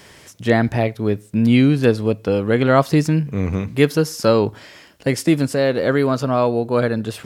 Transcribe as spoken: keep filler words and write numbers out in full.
it's jam-packed with news as what the regular off-season mm-hmm. gives us. So, like Steven said, every once in a while we'll go ahead and just